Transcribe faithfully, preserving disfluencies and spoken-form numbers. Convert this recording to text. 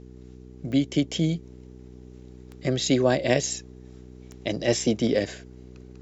B T T M C Y S and S C D F